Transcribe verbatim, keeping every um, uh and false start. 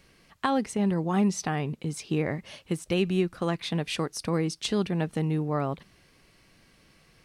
Alexander Weinstein is here, his debut collection of short stories, Children of the New World.